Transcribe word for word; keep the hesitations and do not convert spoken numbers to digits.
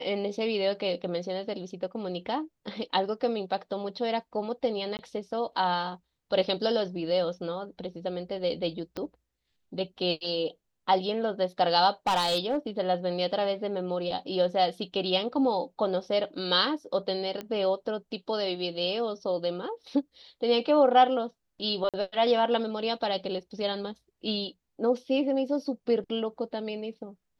en ese video que, que mencionas de Luisito Comunica, algo que me impactó mucho era cómo tenían acceso a, por ejemplo, los videos, ¿no? Precisamente de, de YouTube, de que alguien los descargaba para ellos y se las vendía a través de memoria. Y o sea, si querían como conocer más o tener de otro tipo de videos o demás, tenían que borrarlos y volver a llevar la memoria para que les pusieran más. Y no sé, se me hizo súper loco también eso.